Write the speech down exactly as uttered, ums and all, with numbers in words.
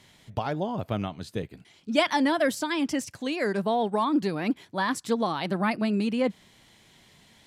by law, if I'm not mistaken. Yet another scientist cleared of all wrongdoing. Last July, the right-wing media